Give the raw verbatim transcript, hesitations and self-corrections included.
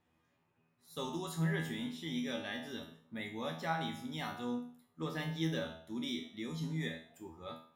首都城市群是一个来自美国加利福尼亚州洛杉矶的独立流行乐组合。